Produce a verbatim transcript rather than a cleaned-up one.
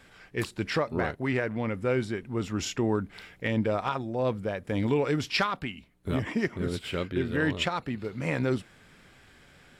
It's the truck back. Right. We had one of those that was restored, and uh, I loved that thing. A little, it was choppy. Yeah, it was, it was, choppy it was very choppy, but man, those